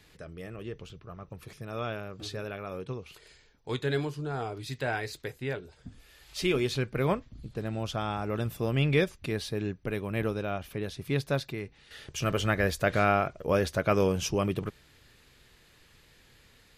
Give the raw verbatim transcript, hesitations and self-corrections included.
También, oye, pues el programa confeccionado uh-huh. sea del agrado de todos. Hoy tenemos una visita especial. Sí, hoy es el pregón y tenemos a Lorenzo Domínguez, que es el pregonero de las ferias y fiestas, que es una persona que destaca o ha destacado en su ámbito